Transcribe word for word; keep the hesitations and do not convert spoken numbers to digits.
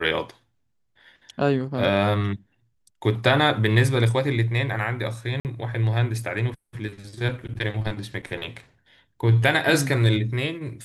رياضة. ايوه فاهم. أم، كنت انا بالنسبة لاخواتي الاتنين، انا عندي اخين، واحد مهندس تعدين وفلزات والتاني مهندس ميكانيكا. كنت انا اذكى مم. من الاتنين